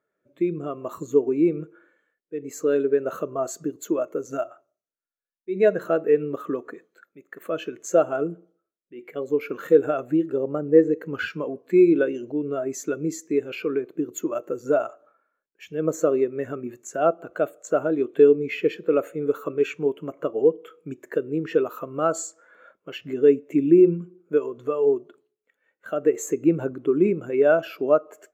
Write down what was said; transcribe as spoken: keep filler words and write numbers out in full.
המחזוריים בין ישראל לבין החמאס ברצועת עזה. בעניין אחד אין מחלוקת. מתקפה של צה"ל, בעיקר זו של חיל האוויר, גרמה נזק משמעותי לארגון האסלאמיסטי השולט ברצועת עזה. ב-שנים עשר ימי המבצע תקף צה"ל יותר מ-ששת אלפים וחמש מאות מטרות, מתקנים של החמאס, משגרי טילים ועוד ועוד. אחד ההישגים הגדולים היה שורת